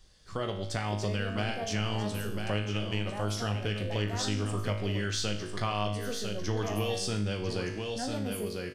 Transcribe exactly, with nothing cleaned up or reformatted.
incredible talents on there. Matt Jones, ended up being a first-round pick and played receiver for a couple of years. Cedric Cobb, George Wilson, that was a Wilson, that was a